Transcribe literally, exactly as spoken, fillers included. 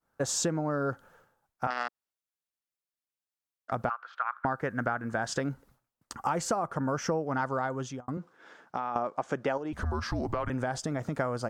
a similar uh, about the stock market and about investing. I saw a commercial whenever I was young, uh, a Fidelity commercial about investing. I think I was like